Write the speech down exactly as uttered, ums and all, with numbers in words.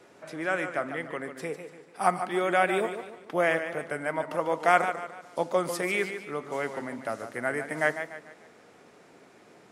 actividades y también con este amplio horario, pues pretendemos provocar o conseguir lo que os he comentado, que nadie tenga